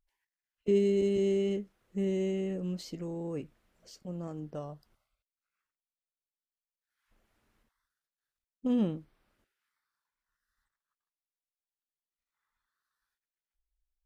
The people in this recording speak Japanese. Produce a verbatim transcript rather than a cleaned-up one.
へえ、へえ、面白い。そうなんだ。うん。